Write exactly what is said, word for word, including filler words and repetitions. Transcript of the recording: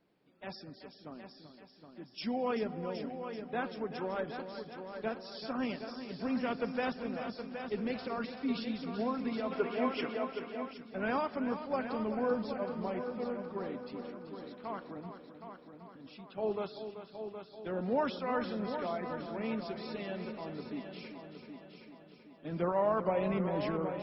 The essence of science. The joy of knowing. That's what drives us. That's science. It brings out the best in us. It makes our species worthy of the future. And I often reflect on the words of my third grade teacher, Missus Cochran, and she told us, there are more stars in the sky than grains of sand on the beach. And there are, by any measure,